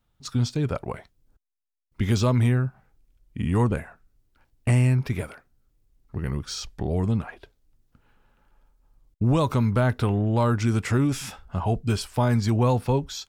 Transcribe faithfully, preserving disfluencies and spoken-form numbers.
It's going to stay that way. Because I'm here, you're there, and together, we're going to explore the night. Welcome back to Largely the Truth. I hope this finds you well, folks.